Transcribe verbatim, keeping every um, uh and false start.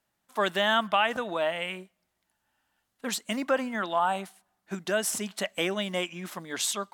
for them. By the way, if there's anybody in your life who does seek to alienate you from your circle